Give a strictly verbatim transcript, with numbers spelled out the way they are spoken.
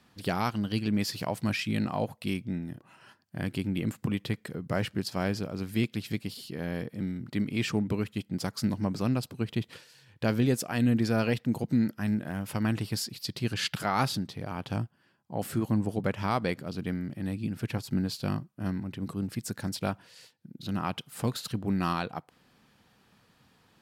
Jahren regelmäßig aufmarschieren, auch gegen, äh, gegen die Impfpolitik äh, beispielsweise, also wirklich, wirklich äh, im dem eh schon berüchtigten Sachsen nochmal besonders berüchtigt. Da will jetzt eine dieser rechten Gruppen ein äh, vermeintliches, ich zitiere, Straßentheater aufführen, wo Robert Habeck, also dem Energie- und Wirtschaftsminister ähm, und dem grünen Vizekanzler, so eine Art Volkstribunal ab